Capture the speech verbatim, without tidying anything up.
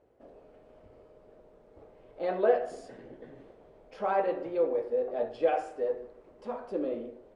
And let's try to deal with it, adjust it. Talk to me